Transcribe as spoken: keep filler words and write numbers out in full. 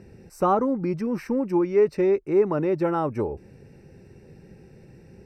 સારું બીજું શું જોઈએ છે એ મને જણાવજો